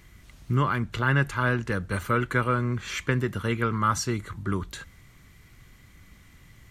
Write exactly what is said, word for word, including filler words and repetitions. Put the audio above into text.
Nur ein kleiner Teil der Bevölkerung spendet regelmäßig Blut.